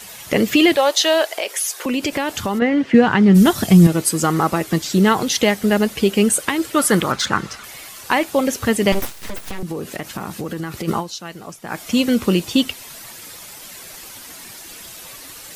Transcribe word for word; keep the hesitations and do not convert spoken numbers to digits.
Denn viele deutsche Ex-Politiker trommeln für eine noch engere Zusammenarbeit mit China und stärken damit Pekings Einfluss in Deutschland. Altbundespräsident Christian Wulff etwa wurde nach dem Ausscheiden aus der aktiven Politik